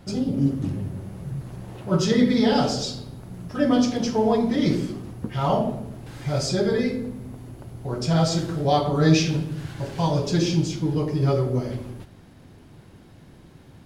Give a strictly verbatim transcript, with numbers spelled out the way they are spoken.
Or J B S, pretty much controlling beef. How? Passivity or tacit cooperation of politicians who look the other way.